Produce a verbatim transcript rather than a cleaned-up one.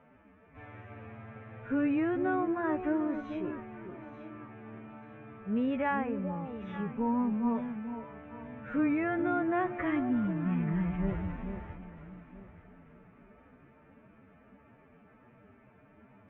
冬の魔導士、未来も希望も冬の中に眠る。